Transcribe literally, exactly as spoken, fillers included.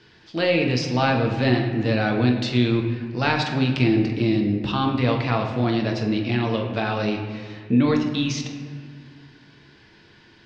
play this live event that I went to last weekend in Palmdale, California. That's in the Antelope Valley, northeast